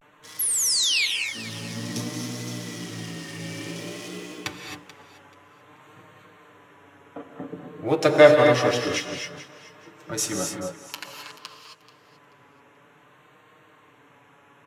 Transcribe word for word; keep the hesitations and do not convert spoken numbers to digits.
Вот такая хорошая штучка. Спасибо.